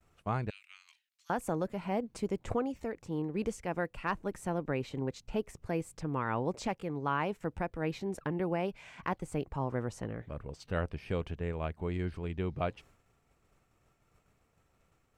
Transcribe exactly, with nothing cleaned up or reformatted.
Find out. Plus, a look ahead to the twenty thirteen Rediscover Catholic Celebration, which takes place tomorrow. We'll check in live for preparations underway at the Saint Paul River Center. But we'll start the show today like we usually do, Butch.